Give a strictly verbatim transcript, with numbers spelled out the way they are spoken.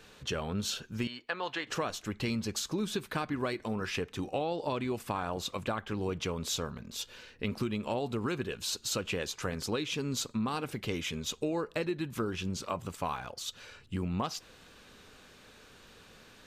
Jones, the M L J Trust retains exclusive copyright ownership to all audio files of Doctor Lloyd Jones' sermons, including all derivatives such as translations, modifications, or edited versions of the files. You must